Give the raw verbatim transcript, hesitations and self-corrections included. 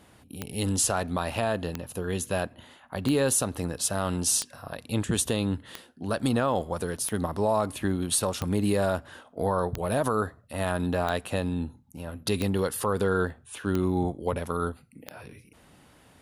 inside my head. And if there is that idea, something that sounds uh, interesting, let me know, whether it's through my blog, through social media, or whatever, and uh, I can, you know, dig into it further through whatever uh,